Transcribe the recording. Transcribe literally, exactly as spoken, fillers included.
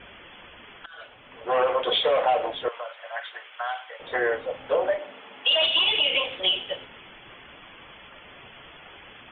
we're able to show how these robots can actually map the interiors of buildings. The idea of using fleets